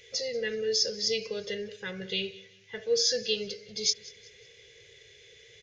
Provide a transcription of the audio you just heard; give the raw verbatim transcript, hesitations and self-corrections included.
Two members of the Gordon family have also gained distinction.